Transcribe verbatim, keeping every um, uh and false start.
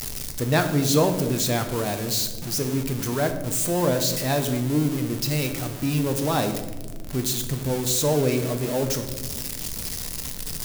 The net result of this apparatus is that we can direct before us as we move in the tank a beam of light which is composed solely of the ultraviolet.